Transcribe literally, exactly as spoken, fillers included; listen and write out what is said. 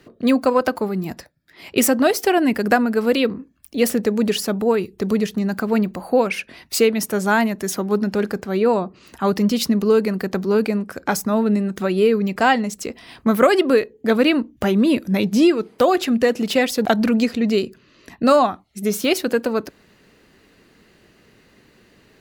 Ни у кого такого нет. И с одной стороны, когда мы говорим, если ты будешь собой, ты будешь ни на кого не похож, все места заняты, свободно только твое, аутентичный блогинг — это блогинг, основанный на твоей уникальности. Мы вроде бы говорим, пойми, найди вот то, чем ты отличаешься от других людей. Но здесь есть вот это вот